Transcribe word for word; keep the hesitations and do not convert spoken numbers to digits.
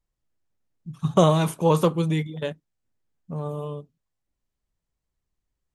हाँ of course सब कुछ देख लिया है। हाँ